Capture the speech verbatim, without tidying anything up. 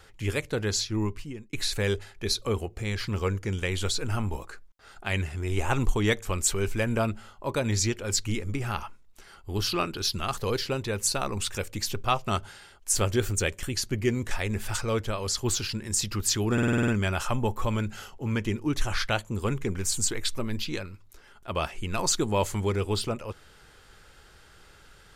Direktor des European X-FEL, des Europäischen Röntgenlasers in Hamburg. Ein Milliardenprojekt von zwölf Ländern, organisiert als GmbH. Russland ist nach Deutschland der zahlungskräftigste Partner. Zwar dürfen seit Kriegsbeginn keine Fachleute aus russischen Institutionen mehr nach Hamburg kommen, um mit den ultrastarken Röntgenblitzen zu experimentieren. Aber hinausgeworfen wurde Russland aus